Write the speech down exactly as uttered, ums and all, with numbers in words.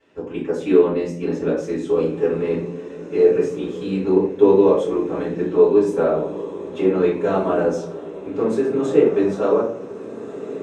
aplicaciones, tienes el acceso a internet eh, restringido, todo, absolutamente todo está lleno de cámaras. Entonces, no sé, pensaba